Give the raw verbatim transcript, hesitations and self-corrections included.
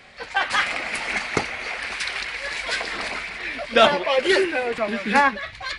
Đâu? Có điện thờ cho ha.